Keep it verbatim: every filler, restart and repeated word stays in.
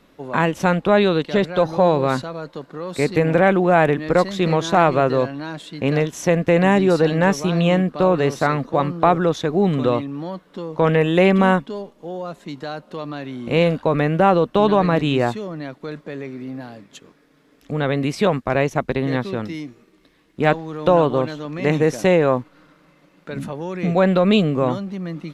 al santuario de Czestochowa, que tendrá lugar el próximo sábado en el centenario del nacimiento de San Juan Pablo segundo, con el lema "He encomendado todo a María", una bendición para esa peregrinación. Y a todos les deseo un buen domingo.